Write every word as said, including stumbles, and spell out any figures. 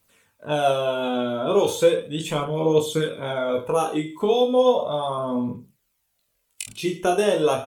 Ehm, rosse, diciamo rosse, ehm, tra il Como, uhm, Cittadella